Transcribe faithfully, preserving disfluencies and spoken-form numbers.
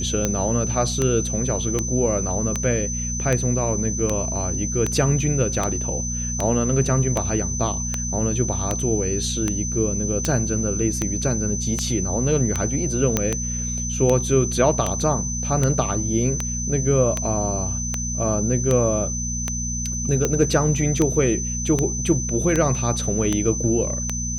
生，然后呢，她是从小是个孤儿，然后呢被派送到那个啊、呃、一个将军的家里头，然后呢那个将军把她养大，然后呢就把她作为是一个那个战争的类似于战争的机器，然后那个女孩就一直认为说就只要打仗，她能打赢那个啊呃, 呃那个那个那个将军就会就会就不会让她成为一个孤儿。